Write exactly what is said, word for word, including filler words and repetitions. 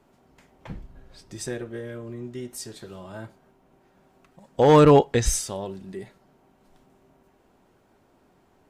Se ti serve un indizio ce l'ho, eh. Oro e soldi.